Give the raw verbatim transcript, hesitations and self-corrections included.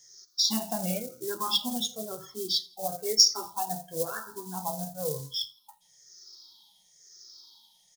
Certament, llavors correspon al fisc o a aquells que el fan actuar donar bones raons.